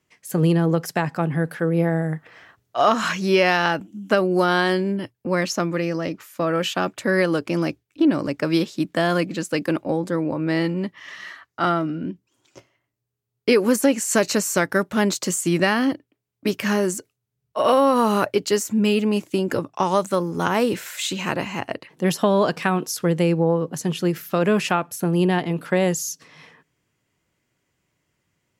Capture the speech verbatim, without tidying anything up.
Selena looks back on her career. Oh, yeah. The one where somebody, like, photoshopped her looking like, you know, like a viejita, like just like an older woman. Um, it was, like, such a sucker punch to see that because, oh, it just made me think of all the life she had ahead. There's whole accounts where they will essentially Photoshop Selena and Chris